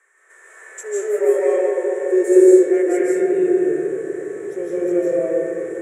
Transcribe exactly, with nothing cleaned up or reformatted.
To and from this next